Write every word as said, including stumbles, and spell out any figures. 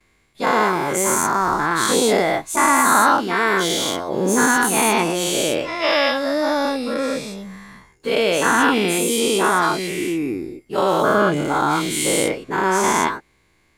Yes， 是小羊绒天使，对天使小雨有能力的。